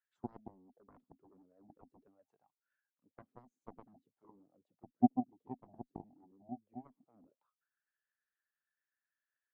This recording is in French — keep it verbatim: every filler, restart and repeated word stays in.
soit dans des tableaux orthogonales, hypothétales, et cetera. Donc parfois, ça peut être un petit peu, un petit peu plus compliqué, tandis que les limites dures à abattre.